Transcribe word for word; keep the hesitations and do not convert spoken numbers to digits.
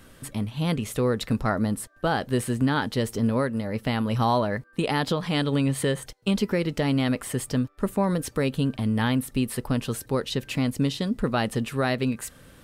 and handy storage compartments. But this is not just an ordinary family hauler. The Agile Handling Assist, integrated dynamic system, performance braking, and nine speed sequential sport shift transmission provides a driving experience